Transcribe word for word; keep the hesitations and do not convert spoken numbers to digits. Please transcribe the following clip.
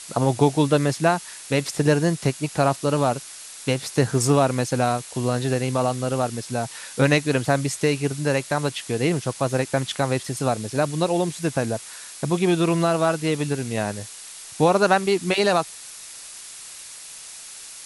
Ama Google'da mesela web sitelerinin teknik tarafları var. Web site hızı var mesela. Kullanıcı deneyim alanları var mesela. Örnek veriyorum, sen bir siteye girdiğinde reklam da çıkıyor değil mi? Çok fazla reklam çıkan web sitesi var mesela. Bunlar olumsuz detaylar. Ya bu gibi durumlar var diyebilirim yani. Bu arada ben bir maile bak